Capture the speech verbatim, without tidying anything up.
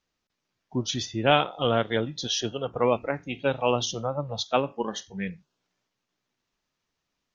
Consistirà en la realització d'una prova pràctica relacionada amb l'escala corresponent.